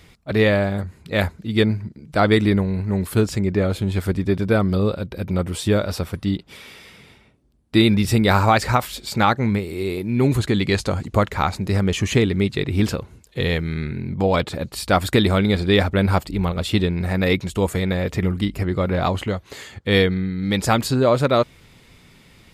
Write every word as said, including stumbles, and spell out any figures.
Og det er, ja, igen, der er virkelig nogle, nogle fede ting i det også, synes jeg, fordi det er det der med, at, at når du siger, altså fordi, det er en af de ting, jeg har faktisk haft snakken med øh, nogle forskellige gæster i podcasten, det her med sociale medier i det hele taget. Øhm, hvor at, at der er forskellige holdninger til det. Jeg har blandt andet haft Imran Rashid inden. Han er ikke en stor fan af teknologi, kan vi godt uh, afsløre. Øhm, men samtidig også er der